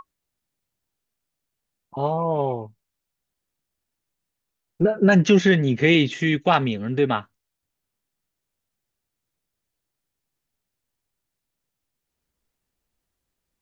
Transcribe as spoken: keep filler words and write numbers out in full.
哦，那那就是你可以去挂名，对吗？